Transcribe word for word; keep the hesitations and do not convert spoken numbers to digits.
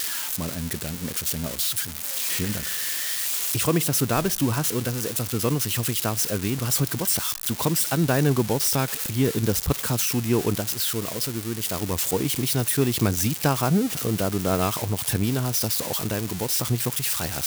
mal einen Gedanken etwas länger auszuführen. Vielen Dank. Ich freue mich, dass du da bist. Du hast, und das ist etwas Besonderes, ich hoffe, ich darf es erwähnen, du hast heute Geburtstag. Du kommst an deinem Geburtstag hier in das Podcast-Studio und das ist schon außergewöhnlich. Darüber freue ich mich natürlich. Man sieht daran, und da du danach auch noch Termine hast, dass du auch an deinem Geburtstag nicht wirklich frei hast.